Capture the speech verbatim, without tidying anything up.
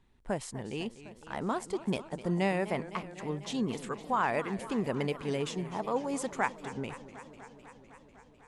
Personally, I must admit that the nerve and actual genius required in finger manipulation have always attracted me.